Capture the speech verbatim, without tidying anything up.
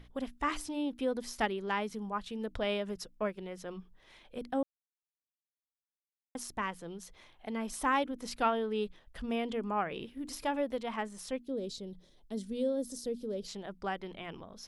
What a fascinating field of study lies in watching the play of its organism. It always has spasms, and I side with the scholarly Commander Maury, who discovered that it has a circulation as real as the circulation of blood in animals.